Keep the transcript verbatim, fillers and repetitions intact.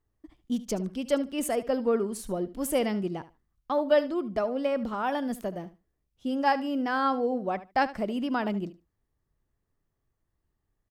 ಈ ಚಮ್ಕಿ ಚಮ್ಕಿ ಸೈಕಲ್‌ಗೊಳು ಸ್ವಲ್ಪೂ ಸೇರಂಗಿಲ್ಲಾ ಅವಗಳ್ದು ಡೌಲೇ ಭಾಳ ಅನಸ್ತದ, ಹಿಂಗಾಗಿ ನಾ ಅವು ವಟ್ಟಾ ಖರೀದಿ ಮಾಡಂಗಿಲ್.